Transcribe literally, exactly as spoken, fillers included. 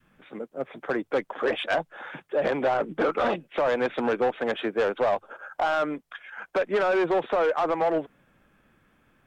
some, that's some pretty big pressure. And um, sorry, and there's some resourcing issues there as well. Um, but, you know, there's also other models